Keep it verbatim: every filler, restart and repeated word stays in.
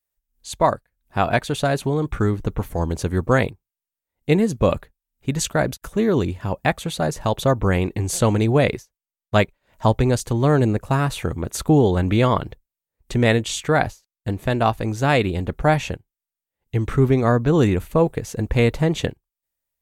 Spark, How Exercise Will Improve the Performance of Your Brain. In his book, he describes clearly how exercise helps our brain in so many ways, like helping us to learn in the classroom, at school, and beyond, to manage stress and fend off anxiety and depression, improving our ability to focus and pay attention,